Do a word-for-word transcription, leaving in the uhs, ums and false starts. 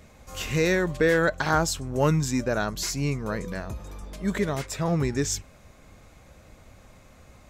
Care Bear ass onesie that I'm seeing right now. You cannot tell me this